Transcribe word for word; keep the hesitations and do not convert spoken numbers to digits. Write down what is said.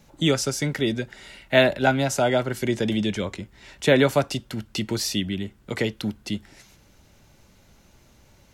Io Assassin's Creed è la mia saga preferita di videogiochi. Cioè, li ho fatti tutti possibili, ok? Tutti.